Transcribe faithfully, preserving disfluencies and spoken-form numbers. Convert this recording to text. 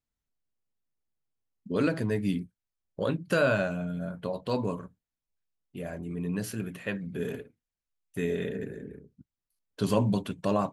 بقول لك يا ناجي، هو انت تعتبر يعني من الناس اللي بتحب ت- تظبط الطلعة